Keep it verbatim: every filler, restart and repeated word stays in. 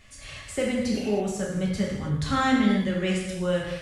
seventy-four submitted on time, and the rest were